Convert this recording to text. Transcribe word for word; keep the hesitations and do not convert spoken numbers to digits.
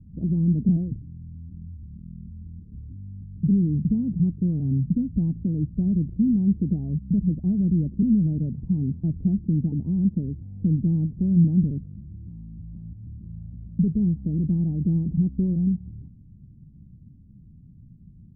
around the coast. The Dog Help Forum just actually started two months ago, but has already accumulated tons of questions and answers from Dog Forum members. The best thing about our Dog Help Forum